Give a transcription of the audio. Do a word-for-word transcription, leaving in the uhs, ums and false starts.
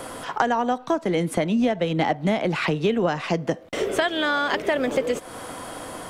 العلاقات الإنسانية بين أبناء الحي الواحد. صار لنا أكثر من ثلاث